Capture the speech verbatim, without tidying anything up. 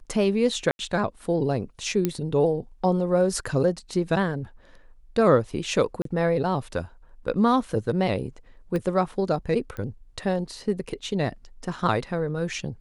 Tavia stretched out full-length, shoes and all, on the rose-coloured divan. Dorothy shook with merry laughter, but Martha, the maid, with the ruffled-up apron, turned to the kitchenette to hide her emotion.